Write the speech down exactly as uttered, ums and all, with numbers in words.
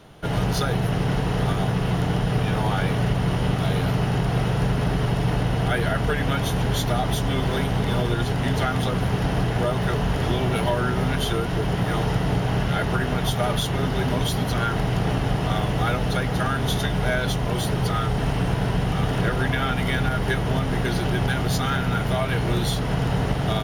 safe. Um, you know, I I, uh, I I pretty much stopped smoothly. You know, there's a few times I broke a, a little bit harder than I should, but you know, I pretty much stopped smoothly most of the time. Um, I don't take turns too fast most of the time. Uh, every now and again I've hit one because it didn't have a sign and I thought it was